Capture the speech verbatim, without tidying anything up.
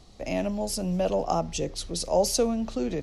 Animals and metal objects was also included